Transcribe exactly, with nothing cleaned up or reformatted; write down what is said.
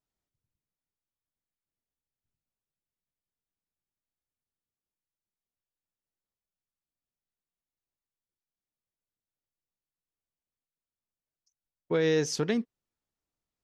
Pues suena, in-